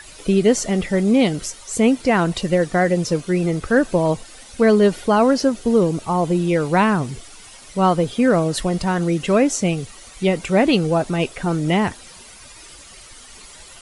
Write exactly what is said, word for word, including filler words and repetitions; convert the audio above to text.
Thetis and her nymphs sank down to their gardens of green and purple, where live flowers of bloom all the year round, while the heroes went on rejoicing, yet dreading what might come next.